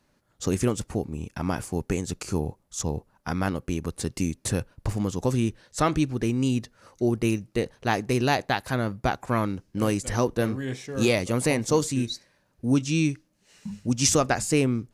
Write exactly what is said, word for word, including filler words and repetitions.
So if you don't support me, I might feel a bit insecure. So I might not be able to do to perform as well. Obviously, some people they need or they, they like they like that kind of background noise to help them. Yeah, you know what I'm saying? So see, would you would you still have that same